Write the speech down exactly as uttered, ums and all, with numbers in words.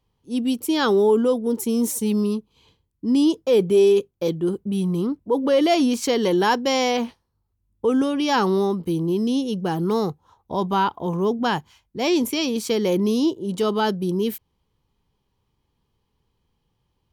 ibi tí àwọn ológun ti ń sinmi ní èdè Ẹ̀dó Benin. Gbogbo eléyìí ṣẹlẹ̀ lábẹ́ olórí àwọn Benin ní ìgbà náà, Ọba Orogba. Lẹ́yìn tí èyí ṣẹlẹ̀ ní ìjọba Benin